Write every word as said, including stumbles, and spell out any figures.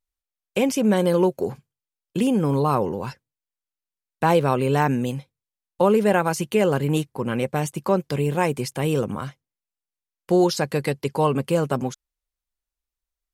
Ensimmäinen luku. Linnun laulua. Päivä oli lämmin. Oliver avasi kellarin ikkunan ja päästi konttoriin raitista ilmaa. Puussa kökötti kolme keltamustaa